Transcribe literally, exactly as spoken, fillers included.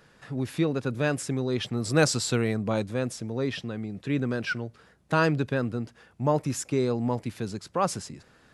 we feel that advanced simulation is necessary, and by advanced simulation I mean three-dimensional, time-dependent, multi-scale, multi-physics processes.